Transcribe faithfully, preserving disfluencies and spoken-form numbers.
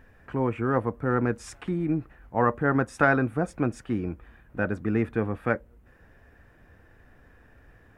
closure of a pyramid scheme or a pyramid-style investment scheme that is believed to have affected